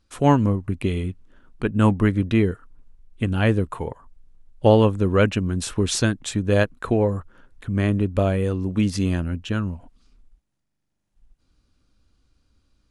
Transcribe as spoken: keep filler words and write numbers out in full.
form a brigade, but no brigadier in either corps. All of the regiments were sent to that corps commanded by a Louisiana general.